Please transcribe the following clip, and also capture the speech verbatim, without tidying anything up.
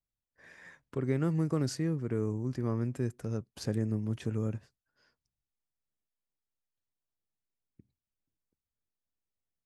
Porque no es muy conocido, pero últimamente está saliendo en muchos lugares.